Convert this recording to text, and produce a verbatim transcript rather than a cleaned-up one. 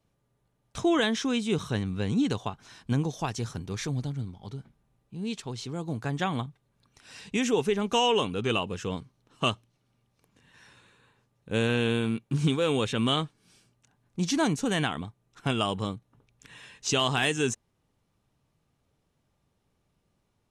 突然说一句很文艺的话，能够化解很多生活当中的矛盾。因为一瞅媳妇要跟我干仗了，于是我非常高冷的对老婆说：哈，嗯、呃，你问我什么？你知道你错在哪儿吗？老婆，小孩子